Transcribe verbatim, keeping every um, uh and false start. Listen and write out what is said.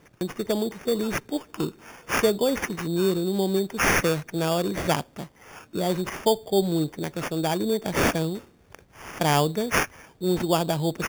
A gente fica muito feliz porque chegou esse dinheiro no momento certo, na hora exata. E a gente focou muito na questão da alimentação, fraldas, uns guarda-roupas